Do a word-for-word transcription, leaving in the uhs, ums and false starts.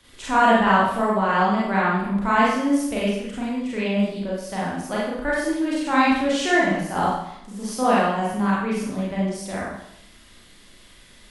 trot about for a while on the ground, comprising the space between the tree and the heap of stones, like a person who is trying to assure himself that the soil has not recently been disturbed.